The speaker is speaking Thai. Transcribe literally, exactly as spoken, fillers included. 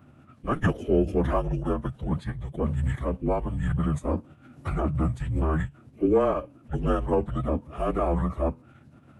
งั้นเดี๋ยวขอขอทางโรงแรมไปตรวจเช็คดูก่อนดีไหมครับว่ามันมีเบอร์ซับขนาดนั้นจริงไหมเพราะว่าโรงแรมเราเป็นระดับห้าดาวนะครับ